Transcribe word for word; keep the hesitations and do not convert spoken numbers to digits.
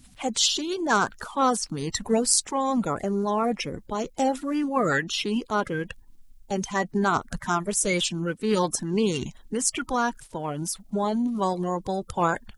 Had she not caused me to grow stronger and larger by every word she uttered? And had not the conversation revealed to me Mister Blackthorn's one vulnerable part?